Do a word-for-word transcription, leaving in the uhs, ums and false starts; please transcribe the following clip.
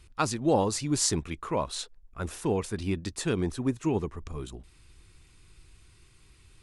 As it was, he was simply cross, and thought that he had determined to withdraw the proposal.